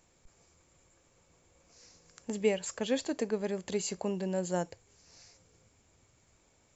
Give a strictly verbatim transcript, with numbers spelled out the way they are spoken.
сбер скажи что ты говорил три секунды назад